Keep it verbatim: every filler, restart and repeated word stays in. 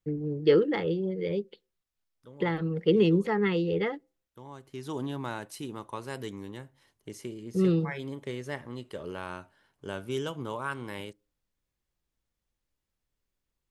ừ, giữ lại để Đúng rồi. làm kỷ Ví niệm dụ sau này vậy đó. đúng rồi, thí dụ như mà chị mà có gia đình rồi nhá, thì chị sẽ Ừ. quay những cái dạng như kiểu là là vlog nấu ăn này,